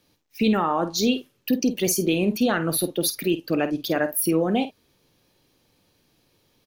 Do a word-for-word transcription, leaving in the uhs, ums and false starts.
Fino a oggi tutti i presidenti hanno sottoscritto la dichiarazione